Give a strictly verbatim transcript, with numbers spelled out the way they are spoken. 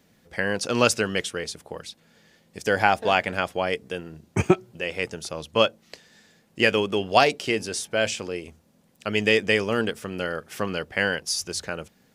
parents, unless they're mixed race, of course. If they're half black and half white, then they hate themselves. But yeah, the the white kids especially, I mean, they, they learned it from their from their parents, this kind of